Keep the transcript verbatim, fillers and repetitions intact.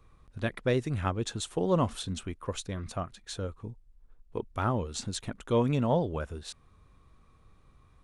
The deck bathing habit has fallen off since we crossed the Antarctic Circle, but Bowers has kept going in all weathers.